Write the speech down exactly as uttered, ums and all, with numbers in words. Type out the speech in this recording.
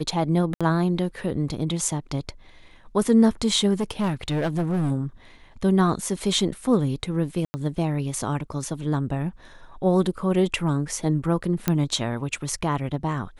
which had no blind or curtain to intercept it, was enough to show the character of the room, though not sufficient fully to reveal the various articles of lumber, old corded trunks, and broken furniture which were scattered about.